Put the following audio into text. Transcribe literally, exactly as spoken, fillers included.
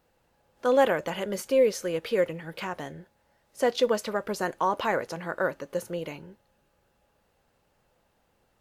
The letter that had mysteriously appeared in her cabin said she was to represent all pirates on her Earth at this meeting.